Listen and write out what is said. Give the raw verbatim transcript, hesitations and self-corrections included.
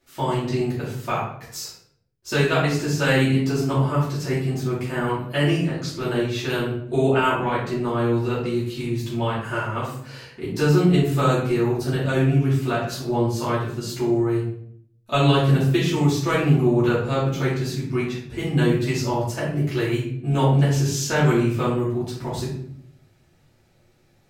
finding of fact. So that is to say, it does not have to take into account any explanation or outright denial that the accused might have. It doesn't infer guilt, and it only reflects one side of the story. Unlike an official restraining order, perpetrators who breach a PIN notice are technically not necessarily vulnerable to prosecution.